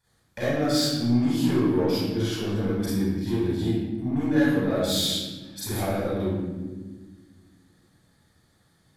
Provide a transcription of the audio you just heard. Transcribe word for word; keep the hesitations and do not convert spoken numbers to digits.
Ένας μη χειρουργός, ο οποίος ασχολείται με τη διαιτητική ιατρική, μην έχοντας στη φαλέτα του